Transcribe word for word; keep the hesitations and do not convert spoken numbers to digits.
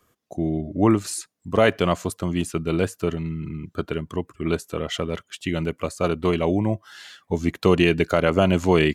cu Wolves. Brighton a fost învinsă de Leicester în, pe teren propriu. Leicester așadar câștigă în deplasare doi la unu, o victorie de care avea nevoie